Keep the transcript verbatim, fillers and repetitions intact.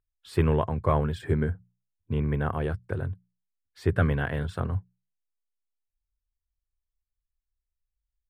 Sinulla on kaunis hymy, niin minä ajattelen. Sitä minä en sano.